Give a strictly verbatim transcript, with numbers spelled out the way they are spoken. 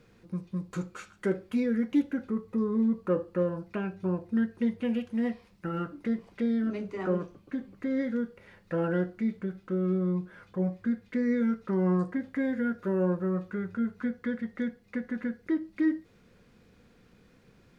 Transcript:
Myndirna